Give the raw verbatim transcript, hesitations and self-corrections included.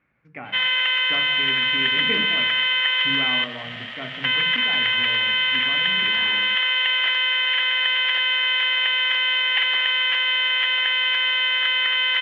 got structured into this like two hour long discussion of what you guys will be going into here.